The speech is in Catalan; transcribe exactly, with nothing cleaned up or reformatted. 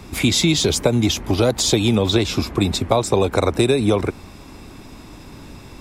edificis estan disposats seguint els eixos principals de la carretera i el